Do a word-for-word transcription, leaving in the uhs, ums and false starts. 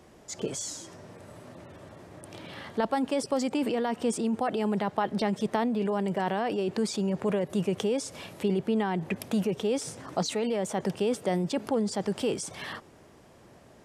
Kes. lapan kes positif ialah kes import yang mendapat jangkitan di luar negara iaitu Singapura tiga kes, Filipina tiga kes, Australia satu kes dan Jepun satu kes.